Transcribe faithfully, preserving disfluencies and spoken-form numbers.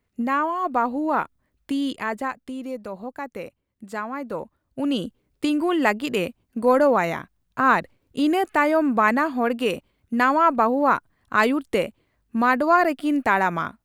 ᱱᱟᱣᱟ ᱵᱟᱹᱦᱩᱣᱟᱜ ᱛᱤ ᱟᱡᱟᱜ ᱛᱤᱨᱮ ᱫᱚᱦᱚ ᱠᱟᱛᱮ ᱡᱟᱣᱟᱭ ᱫᱚ ᱩᱱᱤ ᱛᱤᱸᱜᱩᱱ ᱞᱟᱹᱜᱤᱫ ᱮ ᱜᱚᱲᱚ ᱟᱭᱟ ᱟᱨ ᱤᱱᱟᱹ ᱛᱟᱭᱚᱢ ᱵᱟᱱᱟ ᱦᱚᱲ ᱜᱮ ᱱᱟᱣᱟ ᱵᱟᱹᱦᱩᱣᱟᱜ ᱟᱹᱭᱩᱨ ᱛᱮ ᱢᱟᱰᱣᱟ ᱨᱮᱠᱤᱱ ᱛᱟᱲᱟᱢᱟ ᱾